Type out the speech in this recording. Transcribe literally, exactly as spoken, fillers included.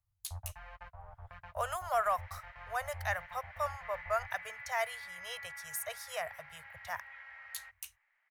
Onumerak wani ƙarfafan babban abin tarihi ne da ke tsakiyar Abeokuta.